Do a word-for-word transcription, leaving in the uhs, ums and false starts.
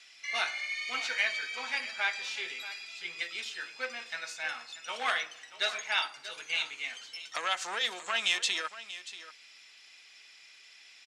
But once you're entered, go ahead and practice shooting so you can get used to your equipment and the sounds. Don't worry, it doesn't count until the game begins. A referee will bring you to your...